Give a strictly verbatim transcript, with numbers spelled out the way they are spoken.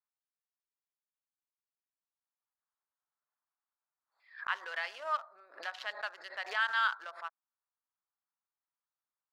Allora io, mhmm, la scelta vegetariana l'ho fa